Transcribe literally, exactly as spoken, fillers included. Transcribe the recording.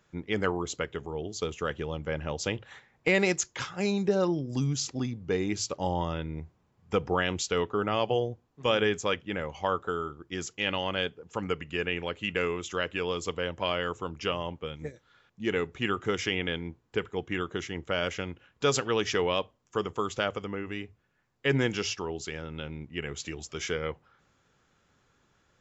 in their respective roles as Dracula and Van Helsing. And it's kind of loosely based on the Bram Stoker novel, but it's like, you know, Harker is in on it from the beginning. Like, he knows Dracula's a vampire from Jump, and, yeah. you know, Peter Cushing in typical Peter Cushing fashion doesn't really show up for the first half of the movie, and then just strolls in and, you know, steals the show.